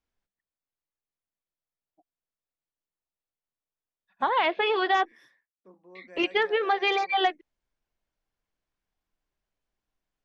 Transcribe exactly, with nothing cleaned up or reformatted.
हाँ, ऐसा ही हो जाता। तो वो गया टीचर्स क्या भी था मज़े लेने लग